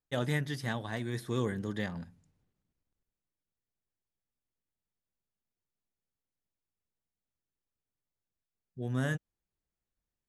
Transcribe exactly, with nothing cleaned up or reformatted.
聊天之前我还以为所有人都这样呢。我们